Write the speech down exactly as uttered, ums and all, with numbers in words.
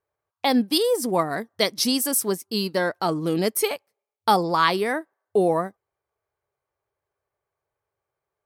And these were that Jesus was either a lunatic, a liar, or